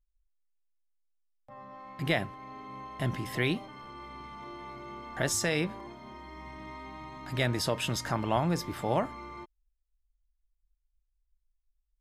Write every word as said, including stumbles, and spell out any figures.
Again, M P three, press save. Again, these options come along as before.